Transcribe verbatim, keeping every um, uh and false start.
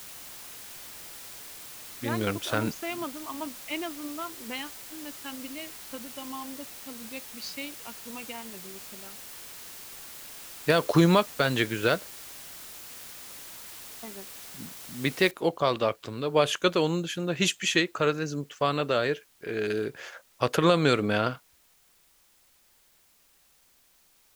Yani Bilmiyorum çok sen anımsayamadım ama en azından beğenmesem bile tadı damağımda kalacak bir şey aklıma gelmedi mesela. ya kuymak bence güzel. Evet. Bir tek o kaldı aklımda. Başka da onun dışında hiçbir şey Karadeniz mutfağına dair e, hatırlamıyorum ya.